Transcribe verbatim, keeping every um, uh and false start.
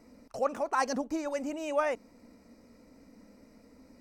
คนเขาตายกันทุกที่ยกเว้นที่นี่เว้ย